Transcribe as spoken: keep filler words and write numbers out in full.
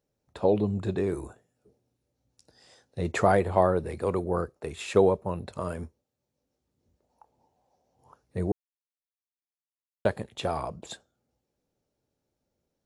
told them to do. They tried hard, they go to work, they show up on time. They work second jobs.